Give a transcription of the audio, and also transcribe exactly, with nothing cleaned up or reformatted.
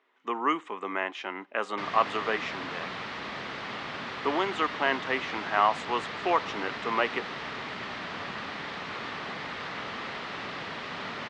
the roof of the mansion as an observation deck. The Windsor Plantation House was fortunate to make it